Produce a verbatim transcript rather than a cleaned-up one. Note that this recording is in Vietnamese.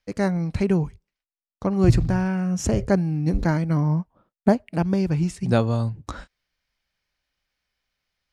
sẽ càng thay đổi. Con người chúng ta sẽ cần những cái nó đấy, đam mê và hy sinh. Dạ vâng.